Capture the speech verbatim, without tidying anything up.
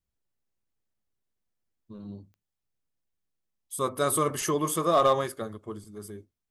Hmm. Bu saatten sonra bir şey olursa da aramayız kanka polisi deseydin.